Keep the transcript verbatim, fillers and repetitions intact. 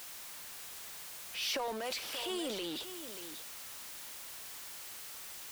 Siomer Healy.